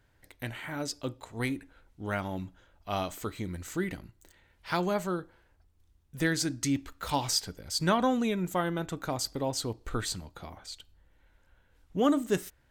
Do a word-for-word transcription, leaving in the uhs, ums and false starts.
and has a great realm uh, for human freedom. However, there's a deep cost to this, not only an environmental cost, but also a personal cost. One of the th-